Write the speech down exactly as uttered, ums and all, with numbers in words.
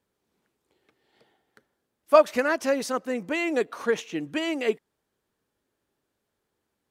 Folks, can I tell you something? Being a Christian, being a